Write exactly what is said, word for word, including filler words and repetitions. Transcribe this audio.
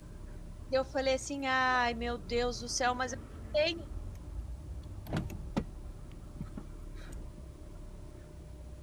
Eu falei assim, ai meu Deus do céu, mas eu tenho.